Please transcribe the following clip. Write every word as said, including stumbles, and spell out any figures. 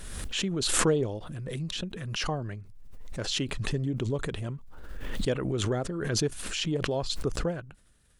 She was frail and ancient and charming, as she continued to look at him, yet it was rather as if she had lost the thread.